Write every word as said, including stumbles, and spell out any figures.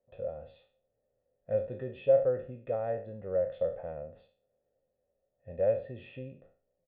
to us. As the Good Shepherd, he guides and directs our paths. And as his sheep,